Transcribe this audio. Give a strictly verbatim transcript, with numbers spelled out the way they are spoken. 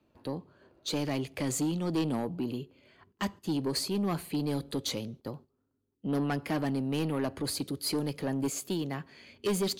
c'era il Casino dei Nobili, attivo sino a fine Ottocento. Non mancava nemmeno la prostituzione clandestina, esercitata